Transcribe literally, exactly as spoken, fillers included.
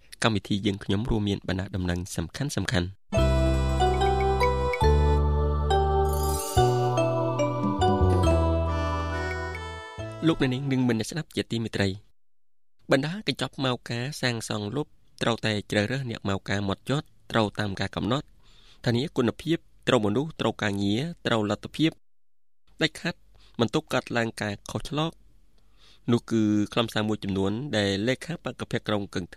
កម្មវិធីយើងខ្ញុំរួមមានបណ្ណាដំណឹងសំខាន់សំខាន់លោកអ្នកនាងនឹងមិនស្ដាប់ជាទីមេត្រីបណ្ដាកញ្ចប់ម៉ៅការសាងសង់លុបត្រូវតែជ្រើសរើសអ្នកម៉ៅការម៉ត់ចត់ត្រូវតាមការកំណត់ធានាគុណភាពត្រូវមនុស្សត្រូវការងារត្រូវលទ្ធភាពដាច់ខាត់មិនទុកកាត់ឡើងការខុសឆ្លងនោះគឺខ្លឹមសារមួយចំនួនដែលលេខាបកភៈក្រុងកឹង